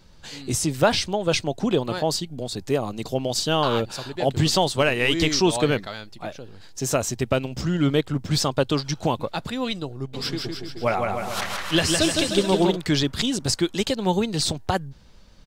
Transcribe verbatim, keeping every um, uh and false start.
Et c'est vachement vachement cool et on apprend ouais. aussi que bon c'était un nécromancien ah, euh, en puissance, voilà il y avait oui, quelque chose bon, quand même, même ouais. ouais. c'est ça, c'était pas non plus le mec le plus sympatoche du coin quoi. A priori non, le boucher, boucher, boucher, boucher. Voilà, voilà. La, la seule quête de Morrowind que j'ai prise, parce que les quêtes de Morrowind elles sont pas